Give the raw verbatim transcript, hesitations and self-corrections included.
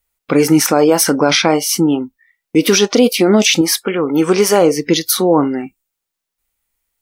– произнесла я, соглашаясь с ним. «Ведь уже третью ночь не сплю, не вылезая из операционной».